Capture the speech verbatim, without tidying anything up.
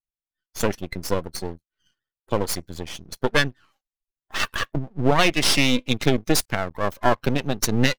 socially conservative policy positions. But then, why does she include this paragraph? Our commitment to net